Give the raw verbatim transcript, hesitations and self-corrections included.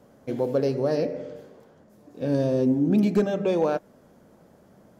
boobu ba léegi waaye mi ngi gën a doy waar